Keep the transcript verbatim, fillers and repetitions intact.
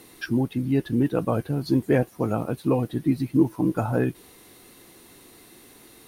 Motivierte Mitarbeiter sind wertvoller als Leute, die sich nur vom Gehalt